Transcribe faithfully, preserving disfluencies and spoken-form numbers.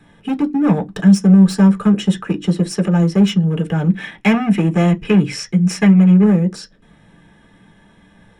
He did not, as the more self-conscious creatures of civilization would have done, envy their peace in so many words.